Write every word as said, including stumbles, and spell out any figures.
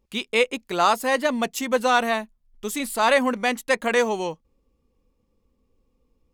ਕੀ ਇਹ ਇੱਕ ਕਲਾਸ ਹੈ ਜਾਂ ਮੱਛੀ ਬਜ਼ਾਰ ਹੈ? ਤੁਸੀਂ ਸਾਰੇ ਹੁਣ ਬੈਂਚ 'ਤੇ ਖੜ੍ਹੇ ਹੋਵੋ!